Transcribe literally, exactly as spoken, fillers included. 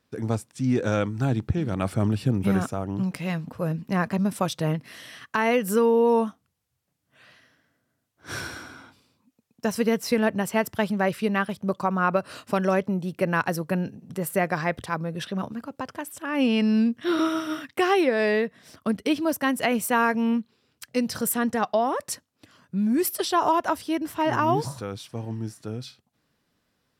Irgendwas, die, äh, na, die pilgern da förmlich hin, würde ja, ich sagen. Okay, cool. Ja, kann ich mir vorstellen. Also, das wird jetzt vielen Leuten das Herz brechen, weil ich viele Nachrichten bekommen habe von Leuten, die genau, also das sehr gehypt haben und geschrieben haben, oh mein Gott, Bad Gastein, geil. Und ich muss ganz ehrlich sagen, interessanter Ort, mystischer Ort auf jeden Fall ja, auch. Mystisch, warum mystisch?